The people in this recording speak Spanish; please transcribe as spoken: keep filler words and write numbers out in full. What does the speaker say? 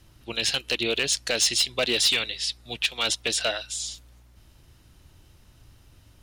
Álbumes anteriores casi sin variaciones, mucho más pesadas.